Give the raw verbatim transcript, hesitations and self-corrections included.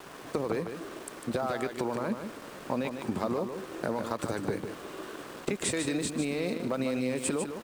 হবে যা আগের তুলনায় অনেক ভালো এবং হাতে থাকবে। ঠিক সেই জিনিস নিয়ে বানিয়ে নিয়েছিল